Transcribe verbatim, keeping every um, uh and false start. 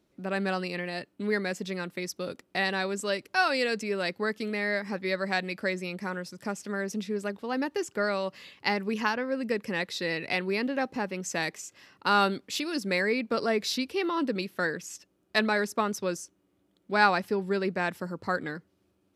that I met on the internet, and we were messaging on Facebook, and I was like, oh, you know, do you like working there? Have you ever had any crazy encounters with customers? And she was like, well, I met this girl and we had a really good connection and we ended up having sex. Um, she was married, but like she came on to me first. And my response was, wow, I feel really bad for her partner.